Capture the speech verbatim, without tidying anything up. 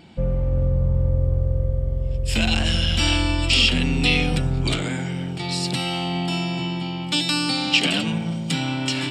Fashion new words, dreamt